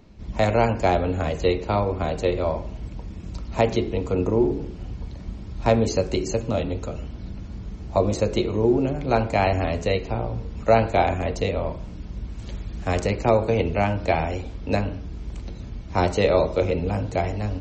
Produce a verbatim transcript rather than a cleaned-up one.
ให้ร่างกายมันหายใจเข้าหายใจออกให้จิตเป็นคนรู้ให้มีสติสักหน่อยนึงก่อนพอมีสติรู้นะร่างกายหายใจเข้าร่างกายหายใจออกหายใจเข้าก็เห็นร่างกายนั่งหายใจออกก็เห็นร่างกายนั่ง